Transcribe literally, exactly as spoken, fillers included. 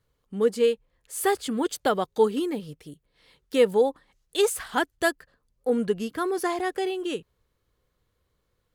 مجھے سچ مچ توقع ہی نہیں تھی کہ وہ اس حد تک عمدگی کا مظاہرہ کریں گے۔